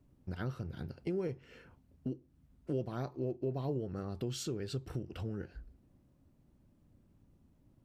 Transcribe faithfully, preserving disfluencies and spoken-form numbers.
难很难的，因为我我把我我把我们啊都视为是普通人。